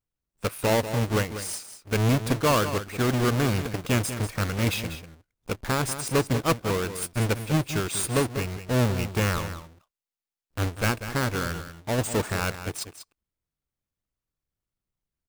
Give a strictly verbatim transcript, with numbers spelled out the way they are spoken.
The fall from grace, the need to guard what purity remained against contamination, the past sloping upwards and the future sloping only down. And that pattern also had its